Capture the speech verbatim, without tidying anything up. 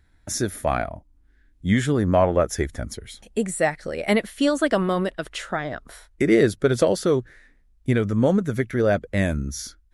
Massive file, usually modeled out safe tensors. Exactly. And it feels like a moment of triumph. It is, but it's also, you know, the moment the Victory Lap ends,